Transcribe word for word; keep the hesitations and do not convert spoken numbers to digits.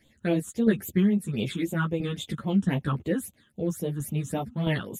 Though it's still experiencing issues, R B urged to contact Optus or Service New South Wales